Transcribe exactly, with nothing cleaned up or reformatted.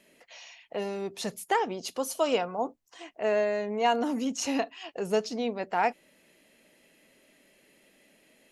przedstawić po swojemu, mianowicie zacznijmy tak.